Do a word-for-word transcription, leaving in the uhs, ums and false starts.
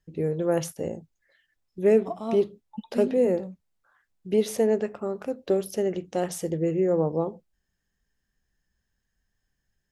gidiyor üniversiteye. Ve Aa, bir tabii bilmiyordum. bir senede kanka dört senelik dersleri veriyor babam.